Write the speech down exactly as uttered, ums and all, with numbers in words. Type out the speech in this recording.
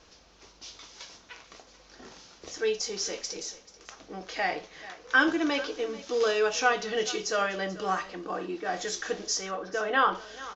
three two sixties. Okay, I'm going to make it in blue. I tried doing a tutorial in black and boy, you guys just couldn't see what was going on.